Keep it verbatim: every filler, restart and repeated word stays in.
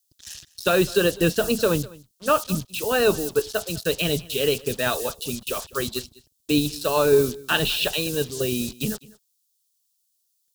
so sort of, there's something so, in, not enjoyable, but something so energetic about watching Joffrey just be so unashamedly, you know,